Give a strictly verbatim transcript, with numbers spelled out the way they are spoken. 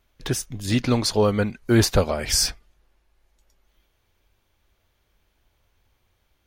ältesten Siedlungsräumen Österreichs.